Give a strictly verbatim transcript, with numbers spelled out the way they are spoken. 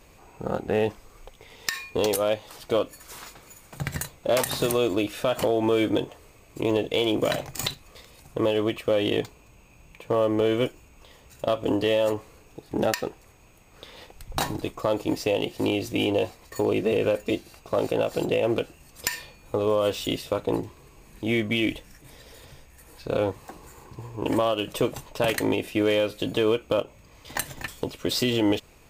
right there. Anyway, it's got absolutely fuck all movement in it anyway. No matter which way you try and move it, up and down, there's nothing. The clunking sound you can hear is the inner pulley there, that bit clunking up and down, but otherwise she's fucking U-Butte. So it might have took taken me a few hours to do it, but it's precision machine.